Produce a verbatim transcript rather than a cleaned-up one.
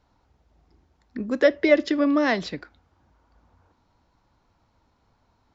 гутоперчивый мальчик